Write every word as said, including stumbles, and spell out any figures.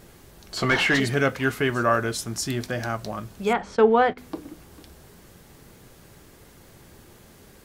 So make sure you hit up your favorite artist and see if they have one. Yeah, so what